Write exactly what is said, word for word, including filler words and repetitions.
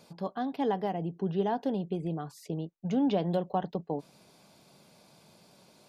anche alla gara di pugilato nei pesi massimi, giungendo al quarto posto.